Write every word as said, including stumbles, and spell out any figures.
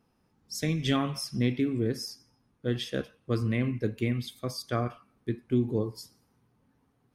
Saint John's native Wes Welcher was named the game's first star with two goals.